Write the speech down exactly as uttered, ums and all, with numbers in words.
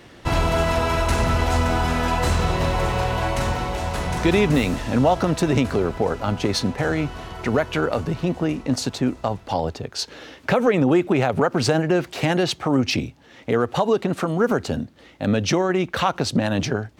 Good evening and welcome to the Hinckley Report. I'm Jason Perry, Director of the Hinckley Institute of Politics. Covering the week, we have Representative Candice Pierucci, a Republican from Riverton, and Majority Caucus Manager